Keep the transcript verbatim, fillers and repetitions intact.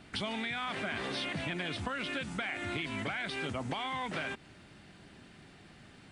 On the offense. In his first at bat, he blasted a ball that